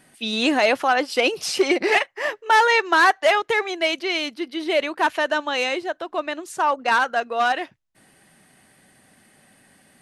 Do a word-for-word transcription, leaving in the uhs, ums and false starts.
firra. Aí eu falava, gente, malemar, eu terminei de, de digerir o café da manhã e já tô comendo um salgado agora.